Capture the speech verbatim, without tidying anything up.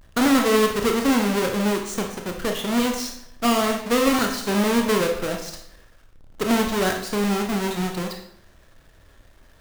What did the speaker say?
I'm worried that it was only a innate sense of oppression. Yes, I, very master, may be oppressed, that made you act so even as you did.